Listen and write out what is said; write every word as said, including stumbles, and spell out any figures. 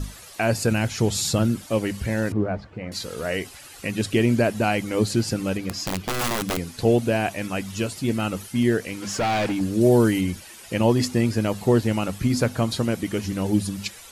as an actual son of a parent who has cancer, right? And just getting that diagnosis and letting it sink in and being told that, and like just the amount of fear, anxiety, worry, and all these things. And of course, the amount of peace that comes from it because you know who's in